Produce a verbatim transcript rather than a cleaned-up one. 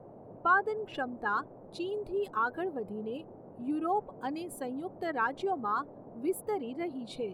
ઉત્પાદન ક્ષમતા ચીનથી આગળ વધીને યુરોપ અને સંયુક્ત રાજ્યોમાં વિસ્તરી રહી છે.